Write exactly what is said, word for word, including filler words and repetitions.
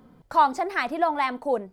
ของฉันหายที่โรงแรมคุณ